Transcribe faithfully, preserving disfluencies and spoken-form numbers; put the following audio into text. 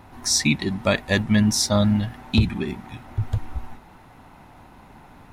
Succeeded by Edmund's son Eadwig.